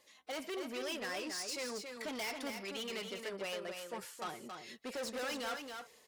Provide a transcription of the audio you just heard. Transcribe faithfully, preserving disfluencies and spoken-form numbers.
And it's been, and it's really, been really nice, nice to connect, connect with reading in a different way, like, way, for, like, fun. fun. Because, because growing, growing up,